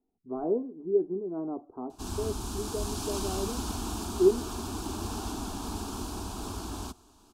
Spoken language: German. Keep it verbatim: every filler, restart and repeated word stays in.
weil wir sind in einer Passforce-Liga mittlerweile und